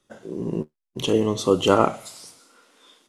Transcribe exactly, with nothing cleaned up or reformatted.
Cioè io non so, già